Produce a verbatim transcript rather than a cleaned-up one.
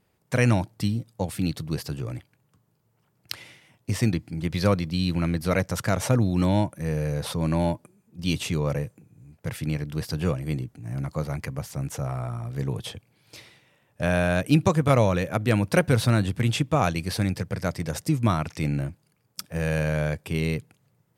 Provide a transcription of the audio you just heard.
tre notti ho finito due stagioni. Essendo gli episodi di una mezz'oretta scarsa l'uno, eh, sono dieci ore per finire due stagioni, quindi è una cosa anche abbastanza veloce. Eh, in poche parole, abbiamo tre personaggi principali che sono interpretati da Steve Martin, eh, che